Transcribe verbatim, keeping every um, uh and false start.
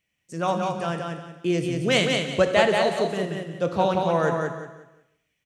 And all he's done is win. But that has also been the calling card